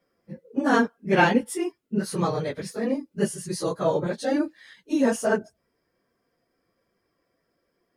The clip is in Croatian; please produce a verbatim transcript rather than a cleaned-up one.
na granici, da su malo nepristojni, da se s visoka obraćaju i ja sad